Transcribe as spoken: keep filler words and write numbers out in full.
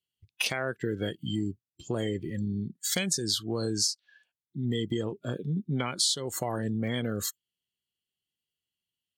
character that you played in Fences was maybe a, a, not so far in manner